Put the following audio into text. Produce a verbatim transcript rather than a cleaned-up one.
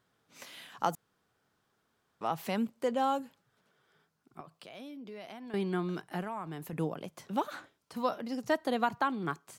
Alltså var femte dag. Okej, du är ännu inom ramen för dåligt. Va? Du ska tvätta det vartannat